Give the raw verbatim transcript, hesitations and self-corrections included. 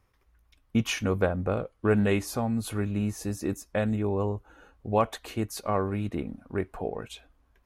Each November, Renaissance releases its annual "What Kids Are Reading" report.